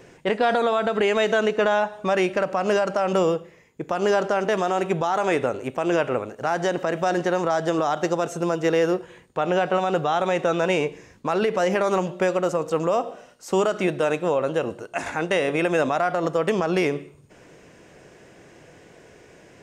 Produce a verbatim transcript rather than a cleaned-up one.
ఇరకాటంలో పడ్డప్పుడు ఏమవుతుంది ఇక్కడ మరి ఇక్కడ పన్ను కడతాడు ఈ పన్ను కడతా అంటే మనకి భారం అవుతుంది ఈ పన్ను కట్టడం అనేది రాజ్యాన్ని పరిపాలించడం రాజ్యంలో ఆర్థిక పరిస్థితి మంచిగా లేదు పన్ను కట్టడం అనేది భారం అవుతుందని మళ్ళీ పదిహేడు వందల ముప్పై ఒకటో సంవత్సరంలో సూరత్ యుద్ధానికి పోవడం జరుగుతుంది అంటే వీళ్ళ మీద మరాఠాలతోటి మళ్ళీ